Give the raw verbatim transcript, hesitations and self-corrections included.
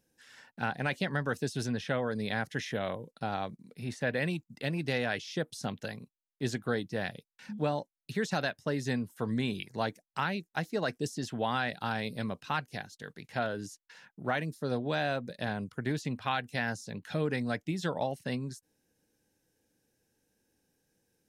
Uh, and I can't remember if this was in the show or in the after show. Um, he said, any any day I ship something is a great day. Well, here's how that plays in for me. Like, I, I feel like this is why I am a podcaster, because writing for the web and producing podcasts and coding, like these are all things